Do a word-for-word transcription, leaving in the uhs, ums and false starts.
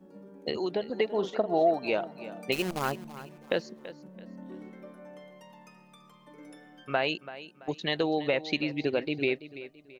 उधर तो देखो उसका वो हो गया, लेकिन भाई भाई उसने तो वो वेब सीरीज भी तो कर ली, वेब